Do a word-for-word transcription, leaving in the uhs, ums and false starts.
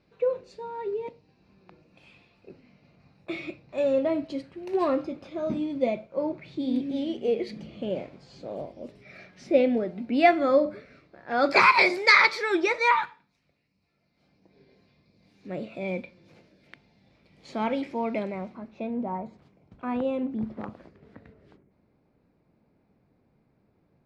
outside yet. And I just want to tell you that O P E is cancelled. Same with B F O. Well, that is natural. Yeah, there. My head. Sorry for the malfunction, guys. I am B T O K.